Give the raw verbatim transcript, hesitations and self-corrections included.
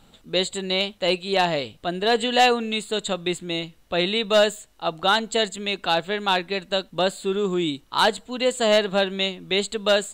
Best ने तय किया है। पंद्रह जुलाई उन्नीस सौ छब्बीस में पहली बस अफगान चर्च में कारफेड मार्केट तक बस शुरू हुई। आज पूरे शहर भर में बेस्ट बस